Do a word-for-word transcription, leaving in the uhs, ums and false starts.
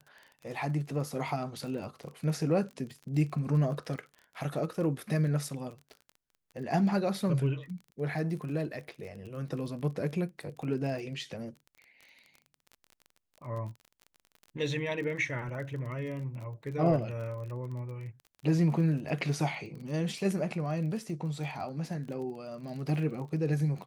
الحاجات دي بتبقى الصراحة مسلية أكتر، وفي نفس الوقت بتديك مرونة أكتر، حركة أكتر، وبتعمل نفس الغرض. الأهم حاجة أصلا طب في وال- الجيم والحاجات دي كلها الأكل، يعني لو أنت لو ظبطت أكلك كل ده هيمشي تمام. اه لازم يعني بمشي على أكل معين أو كده، اه ولا ولا هو الموضوع إيه؟ لازم يكون الأكل صحي، مش لازم أكل معين بس يكون صحي، أو مثلا لو مع مدرب أو كده لازم يكون